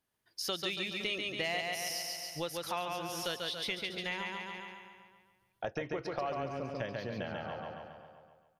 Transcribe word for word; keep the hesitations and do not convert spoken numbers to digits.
So, so do you think, think that's what's causing such tension now? I think what's causing some tension now